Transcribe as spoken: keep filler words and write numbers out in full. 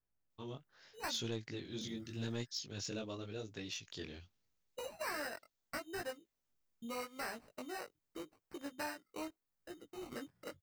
Ama Ya, sürekli üzgün dinlemek mesela bana biraz değişik geliyor. ha, anlarım. Normal ama dediğim gibi ben o öyle değilim.